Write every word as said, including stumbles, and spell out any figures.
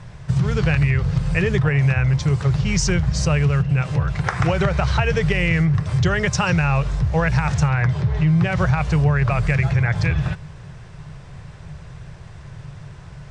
through the venue and integrating them into a cohesive cellular network. Whether at the height of the game, during a timeout, or at halftime, you never have to worry about getting connected.